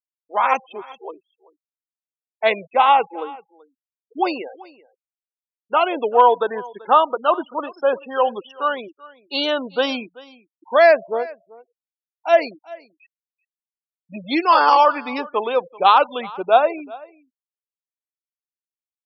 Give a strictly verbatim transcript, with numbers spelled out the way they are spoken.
righteously, and godly. When? Not in the world that is to come, but notice what it says here on the screen. In the present age. Do you know how hard it is to live godly today?